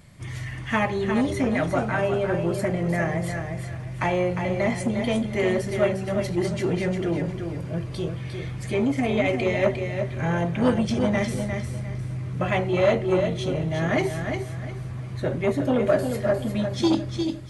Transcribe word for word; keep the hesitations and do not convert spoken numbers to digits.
Hari ini saya nak buat air rebusan nanas. Air nanas ni kan kita sesuai minum sejuk-sejuk macam tu. Okey. Sekarang ni saya ada uh, dua biji nanas. Bahan dia dua biji nanas. So biasa kalau buat satu biji